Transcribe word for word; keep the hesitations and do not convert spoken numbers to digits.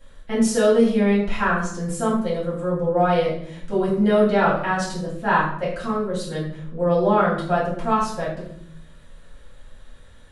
And so the hearing passed in something of a verbal riot, but with no doubt as to the fact that congressmen were alarmed by the prospect of